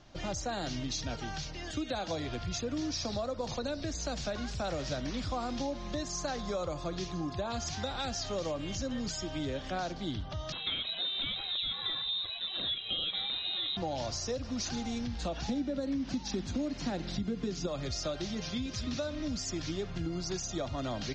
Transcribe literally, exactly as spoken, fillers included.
پسند میشنوید. تو دقایق پیش رو شما را با خودم به سفری فرازمینی خواهم برد به سیاره های دوردست و اسرارآمیز موسیقی غربی. معاصر گوش میدیم تا پی ببریم که چطور ترکیب به ظاهر ساده ریتم و موسیقی بلوز سیاهان آمریکا